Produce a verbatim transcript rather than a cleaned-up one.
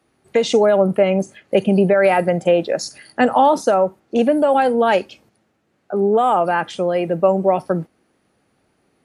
fish oil and things, they can be very advantageous. And also, even though I like, I love actually the bone broth for